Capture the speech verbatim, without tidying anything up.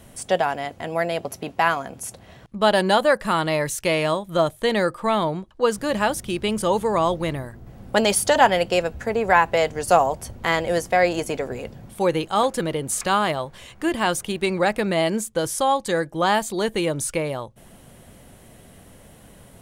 stood on it and weren't able to be balanced. But another Conair scale, the thinner chrome, was Good Housekeeping's overall winner. When they stood on it, it gave a pretty rapid result, and it was very easy to read. For the ultimate in style, Good Housekeeping recommends the Salter Glass Lithium Scale.